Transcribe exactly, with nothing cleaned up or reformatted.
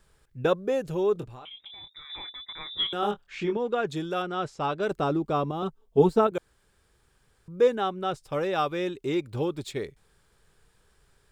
ડબ્બે ધોધ ભારતના શિમોગા જિલ્લાના સાગર તાલુકામાં હોસાગડ્ડે નામના સ્થળે આવેલ એક ધોધ છે.